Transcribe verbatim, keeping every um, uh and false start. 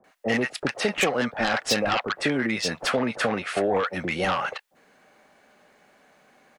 and its potential impacts and opportunities in twenty twenty-four and beyond.